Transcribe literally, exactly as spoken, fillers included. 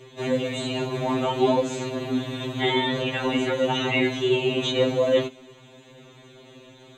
warm the walls, and you know, it's a fire, T H, it would.